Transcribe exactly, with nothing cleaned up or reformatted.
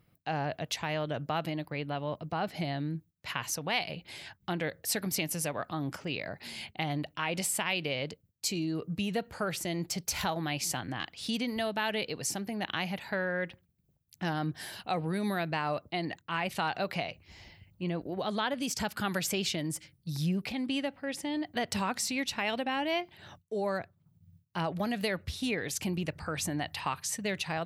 a, a child above in a grade level above him pass away under circumstances that were unclear. And I decided to be the person to tell my son that. He didn't know about it. It was something that I had heard um, a rumor about. And I thought, okay, you know, a lot of these tough conversations, you can be the person that talks to your child about it, or uh, one of their peers can be the person that talks to their child